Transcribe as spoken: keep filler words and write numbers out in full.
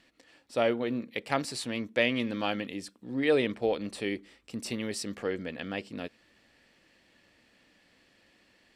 So when it comes to swimming, being in the moment is really important to continuous improvement and making those